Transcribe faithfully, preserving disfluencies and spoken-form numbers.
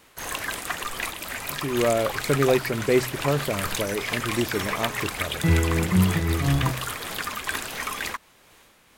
to uh, simulate some bass guitar sounds by introducing an octave pedal.